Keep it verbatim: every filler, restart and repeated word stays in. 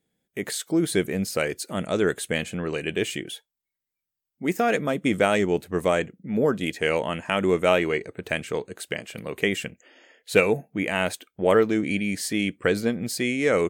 exclusive insights on other expansion-related issues. We thought it might be valuable to provide more detail on how to evaluate a potential expansion location. So, we asked Waterloo E D C President and C E O